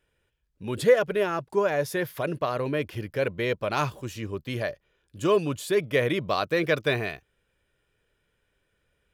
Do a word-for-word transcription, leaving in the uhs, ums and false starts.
مجھے اپنے آپ کو ایسے فن پاروں میں گھر کر بے پناہ خوشی ہوتی ہے جو مجھ سے گہری باتیں کرتے ہیں۔